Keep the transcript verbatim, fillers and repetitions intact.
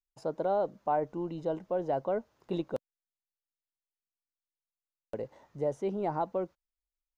सत्रह part two result पर जाकर क्लिक करें। जैसे ही यहाँ पर